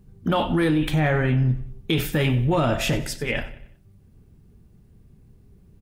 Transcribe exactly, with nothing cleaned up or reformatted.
not really caring if they were Shakespeare.